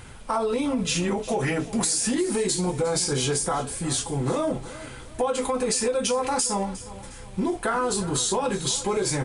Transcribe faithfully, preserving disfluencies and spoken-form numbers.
Além de ocorrer possíveis mudanças de estado físico ou não, pode acontecer a dilatação. No caso dos sólidos, por exemplo,